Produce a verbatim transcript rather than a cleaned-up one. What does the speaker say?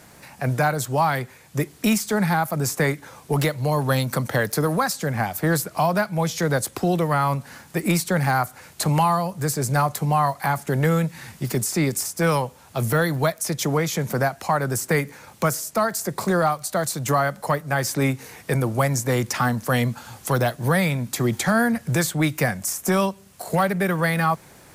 And that is why the eastern half of the state will get more rain compared to the western half. Here's all that moisture that's pooled around the eastern half. Tomorrow, this is now tomorrow afternoon. You can see it's still a very wet situation for that part of the state, but starts to clear out, starts to dry up quite nicely in the Wednesday time frame for that rain to return this weekend. Still quite a bit of rain out.